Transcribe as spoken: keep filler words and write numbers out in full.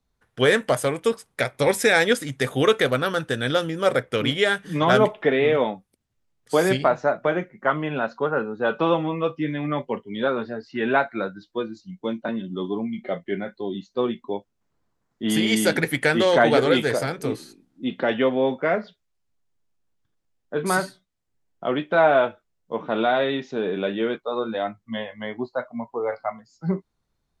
Pueden pasar otros catorce años y te juro que van a mantener la misma rectoría. No la mi- lo creo. Puede Sí, pasar, puede que cambien las cosas, o sea, todo mundo tiene una oportunidad, o sea, si el Atlas después de cincuenta años logró un bicampeonato histórico sí, y, y sacrificando cayó jugadores y, de ca- Santos. y, y cayó Bocas, es Sí, más, ahorita ojalá y se la lleve todo el León, me, me gusta cómo juega James.